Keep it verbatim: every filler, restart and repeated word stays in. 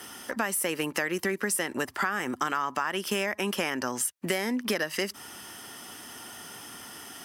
by saving thirty-three percent with Prime on all body care and candles. Then get a fifty